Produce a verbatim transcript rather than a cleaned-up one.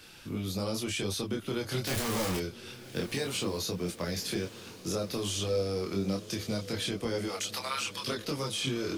znalazły się osoby, które krytykowały pierwszą osobę w państwie za to, że na tych nartach się pojawiła. Czy to należy potraktować